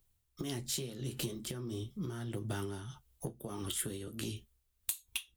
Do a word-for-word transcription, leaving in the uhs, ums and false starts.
me acel i kin jami ma Lubanga okwongo cweyogi.